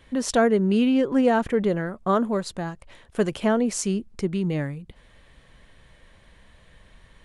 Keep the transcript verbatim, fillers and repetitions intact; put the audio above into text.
to start immediately after dinner on horseback for the county seat to be married.